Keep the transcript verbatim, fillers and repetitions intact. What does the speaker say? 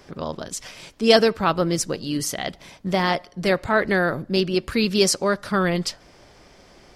vulvas. The other problem is what you said, that their partner, maybe a previous or current